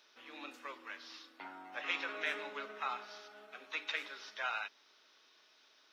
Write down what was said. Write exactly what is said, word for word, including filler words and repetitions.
Human progress. The hate of men will pass, and dictators die.